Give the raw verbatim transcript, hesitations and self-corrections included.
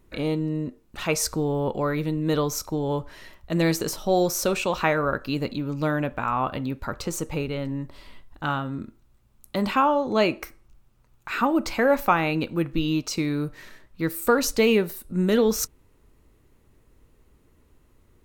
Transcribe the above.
in high school or even middle school, and there's this whole social hierarchy that you learn about and you participate in, um, and how like how terrifying it would be to your first day of middle school